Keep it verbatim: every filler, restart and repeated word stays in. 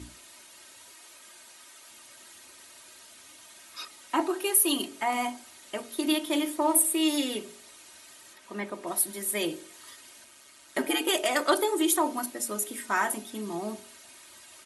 É porque, assim, é, eu queria que ele fosse... Como é que eu posso dizer? Eu queria que... Eu, eu tenho visto algumas pessoas que fazem, que montam